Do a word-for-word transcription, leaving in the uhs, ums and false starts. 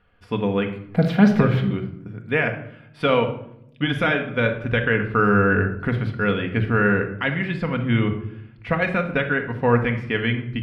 This little like that's festive. Yeah. So we decided that to decorate it for Christmas early because we're I'm usually someone who tries not to decorate before Thanksgiving